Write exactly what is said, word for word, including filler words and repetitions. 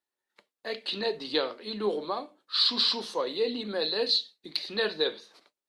Akken ad d-geɣ iluɣma ccucufeɣ yal imalas deg tnerdabt.